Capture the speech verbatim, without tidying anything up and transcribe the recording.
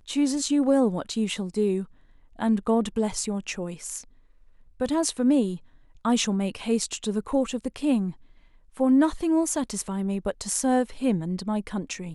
Choose as you will what you shall do, and God bless your choice. But as for me, I shall make haste to the court of the king, for nothing will satisfy me but to serve him and my country."